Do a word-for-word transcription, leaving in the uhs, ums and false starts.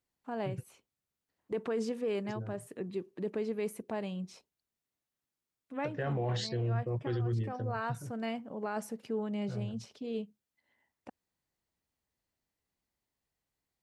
Falece. Depois de ver, né? O Exato. paci- de- depois de ver esse parente. Vai Até a entender, morte tem né? Eu um- acho uma que é, coisa eu acho que é bonita, um né? laço, né? O laço que une a É. gente que